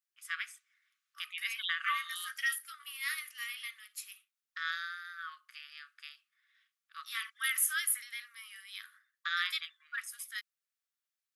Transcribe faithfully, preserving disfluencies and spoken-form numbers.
Y sabes que tienes el arroz. Para nosotros comida es la de la noche. Ah, ok, ok. okay. Y almuerzo es el del mediodía. Ah, el almuerzo está